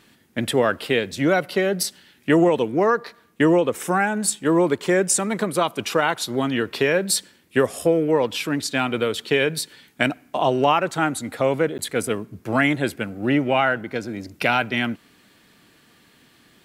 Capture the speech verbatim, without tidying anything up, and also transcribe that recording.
and to our kids. You have kids, your world of work, your world of friends, your world of kids, something comes off the tracks with one of your kids, your whole world shrinks down to those kids. And a lot of times in COVID, it's because the brain has been rewired because of these goddamn